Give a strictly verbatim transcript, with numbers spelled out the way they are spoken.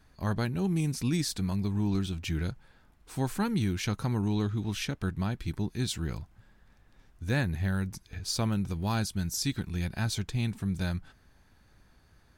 are by no means least among the rulers of Judah, for from you shall come a ruler who will shepherd my people Israel." Then Herod summoned the wise men secretly and ascertained from them